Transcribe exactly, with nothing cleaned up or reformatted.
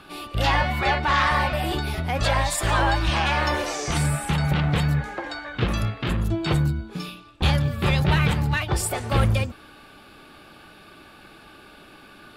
Everybody, just hold hands. Everyone wants to go to